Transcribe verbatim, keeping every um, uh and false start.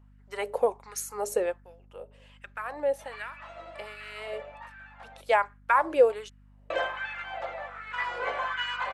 direkt korkmasına sebep oldu. Ben mesela e, yani ben biyoloji